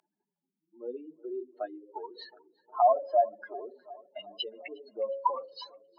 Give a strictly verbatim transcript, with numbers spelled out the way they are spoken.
Marine Parade Fire Force, Hawasan Cross, and Champions Golf Course.